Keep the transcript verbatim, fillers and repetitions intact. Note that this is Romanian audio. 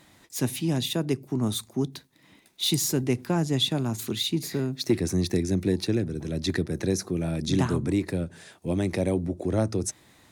să fie așa de cunoscut și să decaze așa la sfârșit să... Știi că sunt niște exemple celebre, de la Gică Petrescu la Gil da. Dobrică, oameni care au bucurat toți.